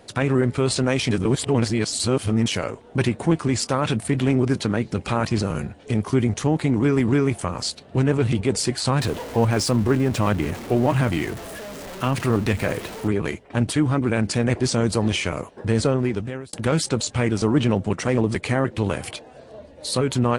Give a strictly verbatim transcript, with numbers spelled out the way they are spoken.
Spader impersonated Louis Dornsius Surferman show, but he quickly started fiddling with it to make the part his own, including talking really really fast whenever he gets excited or has some brilliant idea or what have you. After a decade, really, and two hundred ten episodes on the show, there's only the barest ghost of Spader's original portrayal of the character left. So tonight